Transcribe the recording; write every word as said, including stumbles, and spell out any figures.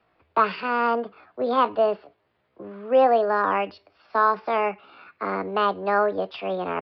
behind, we have this really large saucer uh, magnolia tree in our